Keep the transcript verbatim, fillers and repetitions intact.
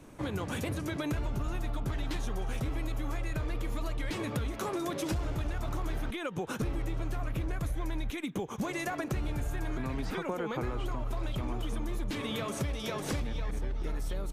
It's a bit never political, pretty visual. Even if you hate it, I'll make you feel like you're in it though. You call me what you want, but never call me forgettable. Leave you deep in thought, I can never swim in the kiddie pool. Waited, I've been thinking the cinema. 그놈이 사과를 발라주던